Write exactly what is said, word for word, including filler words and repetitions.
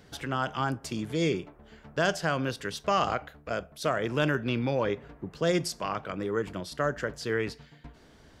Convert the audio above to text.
astronaut on T V. That's how Mister Spock, uh, sorry, Leonard Nimoy, who played Spock on the original Star Trek series,